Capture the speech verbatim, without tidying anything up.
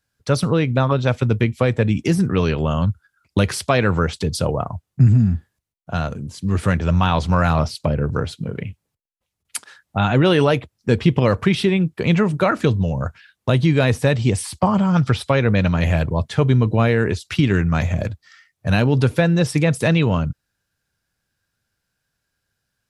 doesn't really acknowledge after the big fight that he isn't really alone, like Spider-Verse did so well. Mm-hmm. Uh, referring to the Miles Morales Spider-Verse movie. Uh, I really like that people are appreciating Andrew Garfield more. Like you guys said, he is spot on for Spider-Man in my head, while Tobey Maguire is Peter in my head. And I will defend this against anyone.